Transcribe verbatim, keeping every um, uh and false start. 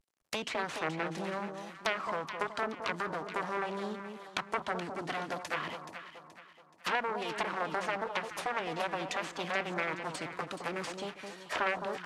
Tyčel se nad ňou, dechol potom a vodou poholení a potom ju udrel do tváre. Hlavou jej trhlo dozadu a v celej ľavej časti hlavy mala pocit otupenosti, chladu